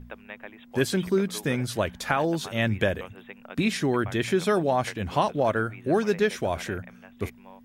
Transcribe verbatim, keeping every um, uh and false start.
This includes things like towels and bedding. Be sure dishes are washed in hot water or the dishwasher